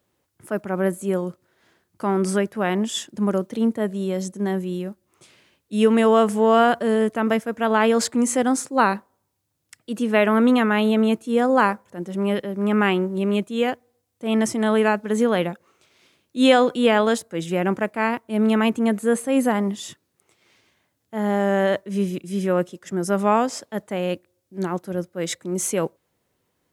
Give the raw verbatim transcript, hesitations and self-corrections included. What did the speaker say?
foi para o Brasil com dezoito anos, demorou trinta dias de navio. E o meu avô uh, também foi para lá e eles conheceram-se lá. E tiveram a minha mãe e a minha tia lá. Portanto, as minha, a minha mãe e a minha tia têm nacionalidade brasileira. E, ele, e elas depois vieram para cá e a minha mãe tinha dezasseis anos. Uh, vive, viveu aqui com os meus avós, até na altura depois conheceu